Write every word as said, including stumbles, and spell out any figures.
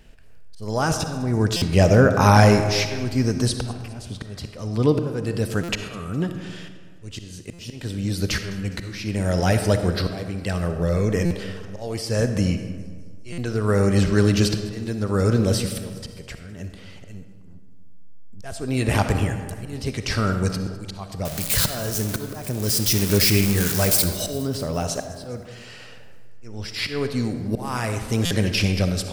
So the last time we were together, I shared with you that this podcast was going to take a little bit of a different turn, which is interesting because we use the term negotiating our life like we're driving down a road. And I've always said the end of the road is really just an end in the road unless you fail to take a turn. And, and that's what needed to happen here. We needed to take a turn with what we talked about because, and go back and listen to Negotiating Your Life Through Wholeness, our last episode. It will share with you why things are going to change on this podcast.